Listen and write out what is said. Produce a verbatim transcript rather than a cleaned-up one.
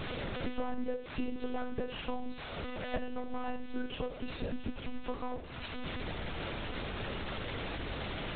Wir waren jahrzehntelang der Chance für eine normale wirtschaftliche Entwicklung voraus.